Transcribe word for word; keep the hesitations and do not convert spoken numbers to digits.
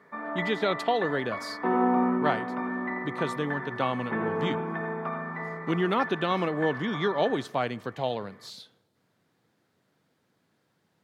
You just got to tolerate us. Right. Because they weren't the dominant worldview. When you're not the dominant worldview, you're always fighting for tolerance.